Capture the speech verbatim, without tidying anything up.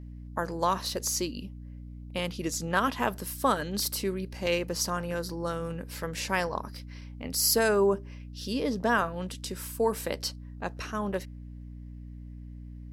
are lost at sea, and he does not have the funds to repay Bassanio's loan from Shylock, and so he is bound to forfeit a pound of